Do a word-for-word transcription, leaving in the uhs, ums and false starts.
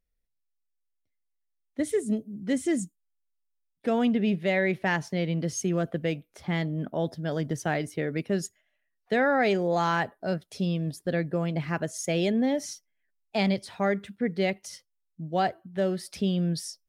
This is this is going to be very fascinating to see what the Big Ten ultimately decides here, because there are a lot of teams that are going to have a say in this, and it's hard to predict what those teams